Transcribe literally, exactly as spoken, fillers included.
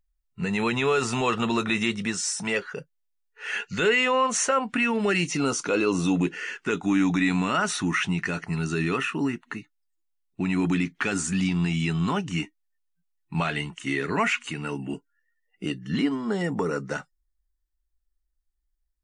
На него невозможно было глядеть без смеха. Да и он сам преуморительно скалил зубы. Такую гримасу уж никак не назовешь улыбкой. У него были козлиные ноги, маленькие рожки на лбу и длинная борода.